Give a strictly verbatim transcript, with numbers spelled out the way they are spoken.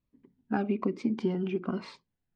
la vie quotidienne, je pense.